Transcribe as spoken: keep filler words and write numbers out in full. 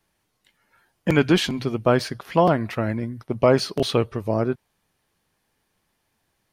In addition to the basic flying training, the base also provided